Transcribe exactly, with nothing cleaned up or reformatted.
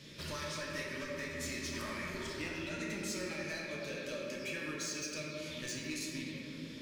Flashlight, they can look, they can see it's dry. Yeah, another concern I have with the, the, the Purebird system is it used to be